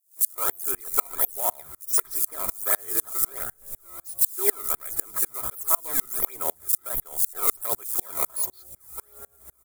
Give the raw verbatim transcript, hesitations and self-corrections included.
Going to the abdominal wall, fixing out that it is from there. Stool in the rectum is not a problem with the renal, rectal, or pelvic floor muscles.